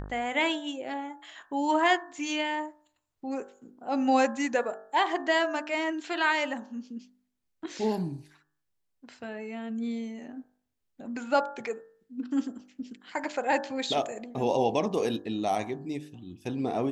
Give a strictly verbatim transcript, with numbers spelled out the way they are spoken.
رايقة وهادية وأم وديدة بقى أهدى مكان في العالم. بوم. فيعني بالظبط كده. حاجة فرقت في وشه لا، تقريبا. هو هو برضه ال- اللي عاجبني في الفيلم قوي